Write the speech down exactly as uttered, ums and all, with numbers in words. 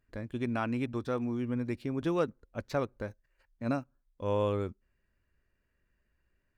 क्योंकि नानी की दो चार मूवी मैंने देखी है, मुझे वो अच्छा लगता है है ना। और